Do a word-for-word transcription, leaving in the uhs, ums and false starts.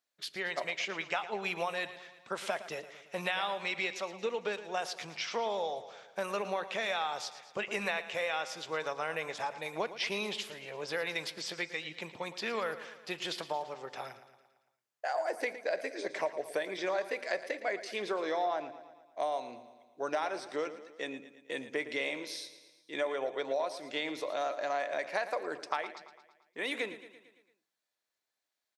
experience, make sure we got what we wanted, perfect it. And now maybe it's a little bit less control and a little more chaos, but in that chaos is where the learning is happening. What changed for you? Was there anything specific that you can point to, or did it just evolve over time? No, I think I think there's a couple things. You know, I think I think my teams early on um, were not as good in in big games. You know, we we lost some games, uh, and I, I kind of thought we were tight. You know, you can.